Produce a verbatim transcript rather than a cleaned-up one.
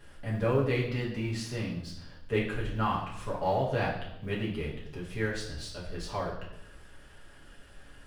And though they did these things, they could not, for all that, mitigate the fierceness of his heart.